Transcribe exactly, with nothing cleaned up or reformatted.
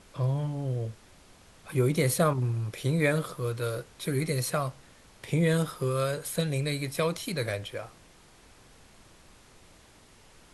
哦，有一点像平原和的，就有一点像平原和森林的一个交替的感觉啊。